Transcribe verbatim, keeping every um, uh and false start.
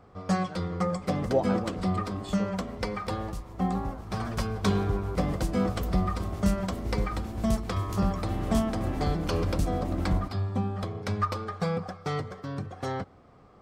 what I wanted to do in the story.